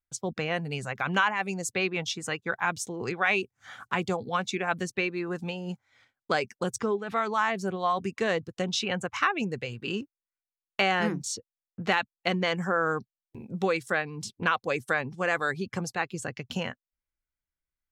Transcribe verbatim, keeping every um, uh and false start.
successful band. And he's like, I'm not having this baby. And she's like, you're absolutely right. I don't want you to have this baby with me. Like, let's go live our lives. It'll all be good. But then she ends up having the baby. And mm. that, and then her boyfriend, not boyfriend, whatever, he comes back. He's like, I can't.